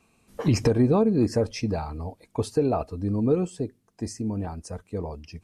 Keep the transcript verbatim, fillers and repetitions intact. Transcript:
Il territorio di Sarcidano è costellato di numerose testimonianze archeologiche.